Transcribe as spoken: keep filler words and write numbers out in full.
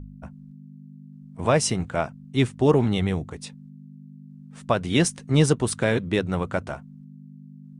Васенька, и впору мне мяукать. В подъезд не запускают бедного кота.